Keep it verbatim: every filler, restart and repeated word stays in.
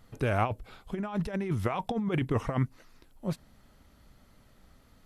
te help. Goeienaand Jannie, welkom by die program. Ons